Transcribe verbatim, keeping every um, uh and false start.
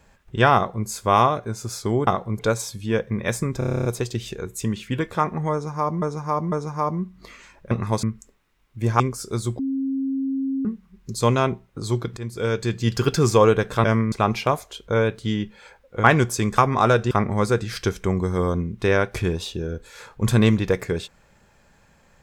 Ja, und zwar ist es so, ja, und dass wir in Essen tatsächlich äh, ziemlich viele Krankenhäuser haben, also haben, also haben. Krankenhaus. Wir haben es so gut, sondern so den, äh, die, die dritte Säule der Krankenlandschaft, äh, die gemeinnützigen haben allerdings Krankenhäuser, die Stiftung gehören, der Kirche, Unternehmen, die der Kirche